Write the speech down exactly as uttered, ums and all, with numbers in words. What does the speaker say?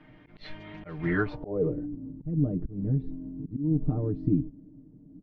A rear spoiler, headlight cleaners, dual power seat.